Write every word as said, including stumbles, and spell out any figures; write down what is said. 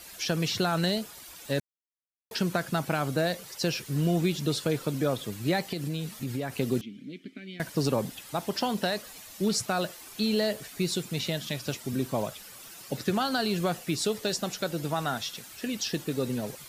przemyślany, o czym tak naprawdę chcesz mówić do swoich odbiorców, w jakie dni i w jakie godziny. No i pytanie, jak to zrobić? Na początek ustal, ile wpisów miesięcznie chcesz publikować. Optymalna liczba wpisów to jest na przykład dwanaście, czyli trzy tygodniowo.